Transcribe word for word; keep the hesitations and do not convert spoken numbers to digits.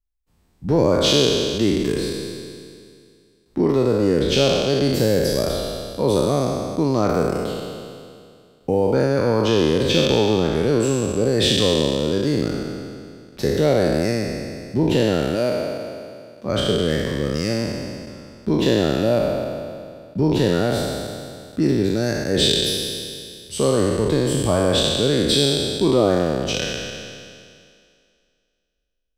Boş değiliz. Burada da bir yarışa ve bir teğet var. O zaman bunlar da değil. O B, O C yarıçap olduğuna göre uzunlukları eşit olmalı, öyle değil mi? Tekrar edeyim. Bu kenarla başka bir renk kullanayım. Bu kenarla bu kenar birbirine eşit. Sonra hipotenüsü paylaştıkları için bu da aynı olacak.